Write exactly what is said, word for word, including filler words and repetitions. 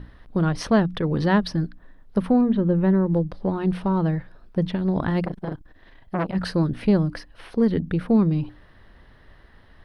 When I slept or was absent, the forms of the venerable blind father, the gentle Agatha, and the excellent Felix flitted before me.